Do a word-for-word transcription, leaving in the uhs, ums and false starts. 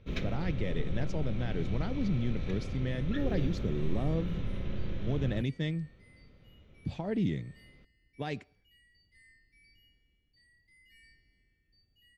But I get it, and that's all that matters. When I was in university, man, you know what I used to love more than anything? Partying. Like,